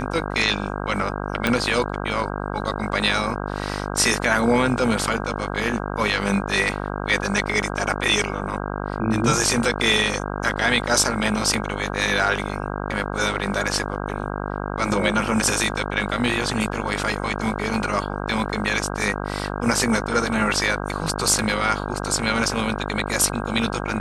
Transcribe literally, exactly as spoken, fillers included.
siento que, el, bueno, al menos yo, que vivo un poco acompañado, si es que en algún momento me falta papel, obviamente voy a tener que gritar a pedirlo, ¿no? Mm. Entonces siento que acá en mi casa al menos siempre voy a tener a alguien que me pueda brindar ese papel cuando menos lo necesito, pero en cambio yo si necesito el wifi, hoy tengo que ir a un trabajo, tengo que enviar este una asignatura de la universidad y justo se me va, justo se me va en ese momento que me queda cinco minutos